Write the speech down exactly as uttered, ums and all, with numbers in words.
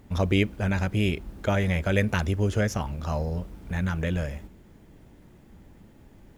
เขาบีฟแล้วนะครับพี่ก็ยังไงก็เล่นตามที่ผู้ช่วยสองเขาแนะนำได้เลย